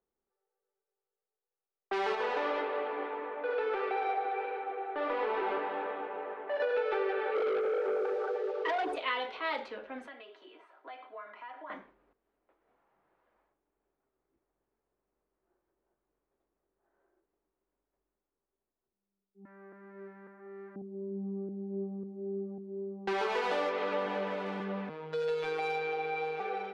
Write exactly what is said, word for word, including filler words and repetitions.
I like to add a pad to it from Sunday Keys, like Warm Pad one.